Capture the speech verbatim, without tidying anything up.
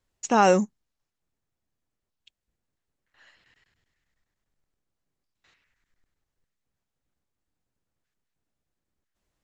Estado.